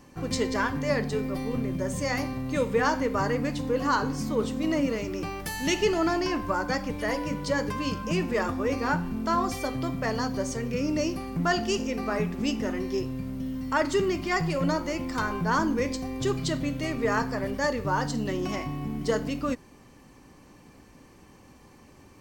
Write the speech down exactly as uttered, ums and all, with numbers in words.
कुछ जानते अर्जुन कपूर ने दस्या है कि वो विआह के बारे में फिलहाल सोच भी नहीं रहे ने, लेकिन उन्होंने वादा किया है कि जब भी ये विआह होएगा तो वो सब तो पहला दसणगे ही नहीं बल्कि इनवाइट भी करेंगे। अर्जुन ने कहा कि उन्होंने खानदान विच चुप चपीते विआह करन दा रिवाज नहीं है। जब भी कोई